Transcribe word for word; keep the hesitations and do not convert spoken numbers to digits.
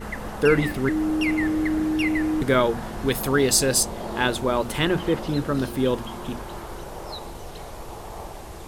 thirty-three to go with three assists as well. ten of fifteen from the field. He